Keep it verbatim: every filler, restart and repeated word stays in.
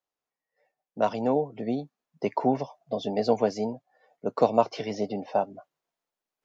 Marino, lui, découvre, dans une maison voisine, le corps martyrisé d'une femme.